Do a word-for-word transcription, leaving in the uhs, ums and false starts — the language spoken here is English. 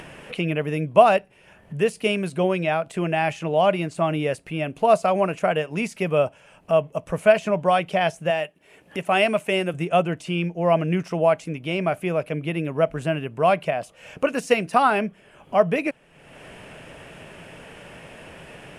and everything, but this game is going out to a national audience on E S P N Plus. I want to try to at least give a, a, a professional broadcast that if I am a fan of the other team or I'm a neutral watching the game, I feel like I'm getting a representative broadcast. But at the same time, our biggest